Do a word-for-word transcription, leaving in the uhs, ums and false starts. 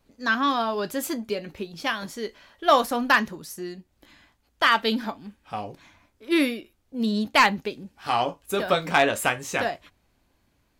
然后我这次点的品项是肉松蛋吐司、大冰红、好芋泥蛋饼。好，这分开了三项。对，